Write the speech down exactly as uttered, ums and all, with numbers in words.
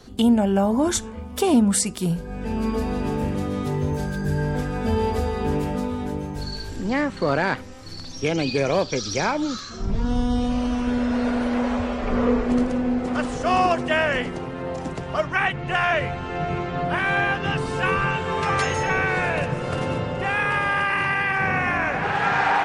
Είναι ο λόγος και η μουσική. Μια φορά και έναν καιρό, παιδιά μου, a sword day, a red day, and the sun rises.